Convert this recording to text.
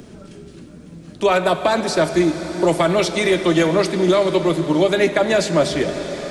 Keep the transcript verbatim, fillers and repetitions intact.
Του ανταπάντησε αυτή, προφανώς κύριε, το γεγονός ότι μιλάω με τον Πρωθυπουργό δεν έχει καμιά σημασία.